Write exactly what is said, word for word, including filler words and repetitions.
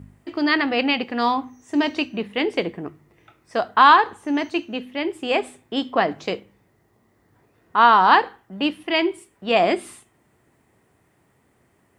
இதுக்கு தான் நம்ம என்ன எடுக்கணும் சிமெட்ரிக் டிஃபரன்ஸ் எடுக்கணும் so R symmetric difference S equal to R difference S